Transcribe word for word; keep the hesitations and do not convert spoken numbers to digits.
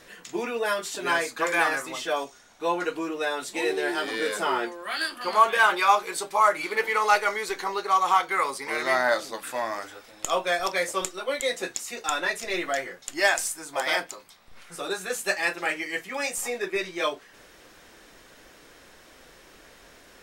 Voodoo Lounge tonight. Yes, come down, Nasty Show. Go over to Voodoo Lounge, get in there, have yeah. a good time. Come on down, y'all. It's a party. Even if you don't like our music, come look at all the hot girls. You know what I mean? We're gonna have some fun. Okay, okay. So we're getting to uh, nineteen eighty right here. Yes, this is my okay. anthem. So this this is the anthem right here. If you ain't seen the video.